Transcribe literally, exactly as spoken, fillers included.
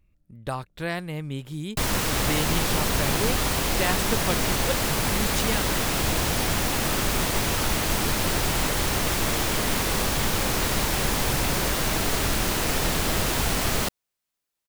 डाक्टरै ने मिगी देने शा पैह्‌लें टैस्ट पर्ची पर लिखेआ।